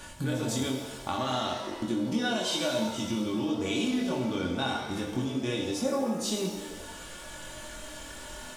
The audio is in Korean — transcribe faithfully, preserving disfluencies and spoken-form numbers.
그래서 네. 지금 아마 이제 우리나라 시간 기준으로 내일 정도였나 이제 본인들 이제 새로운 친